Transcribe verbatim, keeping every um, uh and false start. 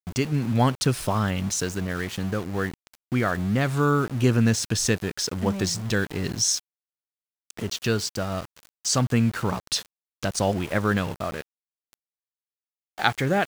didn't want to find, says the narration, that we're, we are never given the specifics of what Amazing. This dirt is. It's just uh, something corrupt. That's all we ever know about it. After that,